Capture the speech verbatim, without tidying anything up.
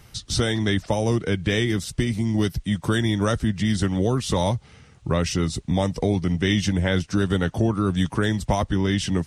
saying they followed a day of speaking with Ukrainian refugees in Warsaw. Russia's month-old invasion has driven a quarter of Ukraine's population of